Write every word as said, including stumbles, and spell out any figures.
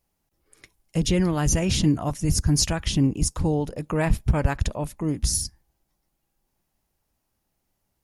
A generalization of this construction is called a graph product of groups.